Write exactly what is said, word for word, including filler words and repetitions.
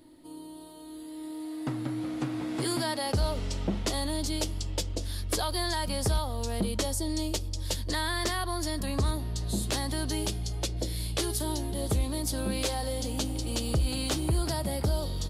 You got that gold energy, talking like it's already destiny. Nine albums in three months, meant to be. You turned a dream into reality. You got that gold